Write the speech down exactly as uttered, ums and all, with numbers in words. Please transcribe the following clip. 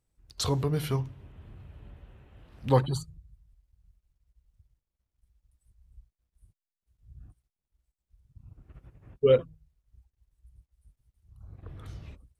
Tu seras un peu méfiant. Donc, ouais.